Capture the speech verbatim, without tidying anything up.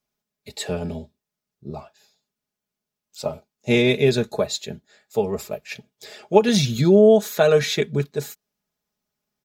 eternal life. So here is a question for reflection. What does your fellowship with the